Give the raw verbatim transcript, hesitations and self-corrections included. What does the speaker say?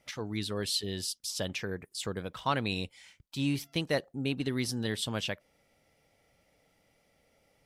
natural resources centered sort of economy. Do you think that maybe the reason there's so much